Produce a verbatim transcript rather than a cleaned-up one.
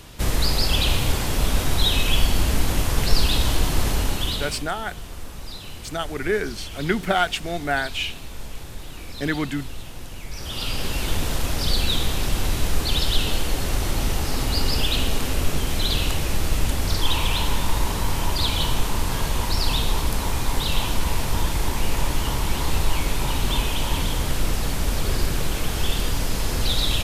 That's not, it's not what it is. A new patch won't match, and it will do.